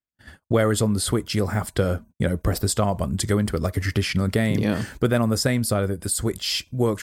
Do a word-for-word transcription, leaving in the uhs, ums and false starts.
Whereas on the Switch, you'll have to, you know, press the start button to go into it like a traditional game. Yeah. But then on the same side of it, the Switch works